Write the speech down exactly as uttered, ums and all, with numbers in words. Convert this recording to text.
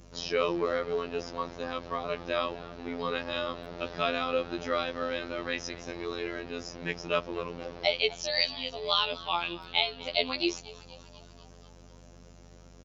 show where everyone just wants to have product out. We want to have a cutout of the driver and a racing simulator and just mix it up a little bit. It certainly is a lot of fun. And, and when you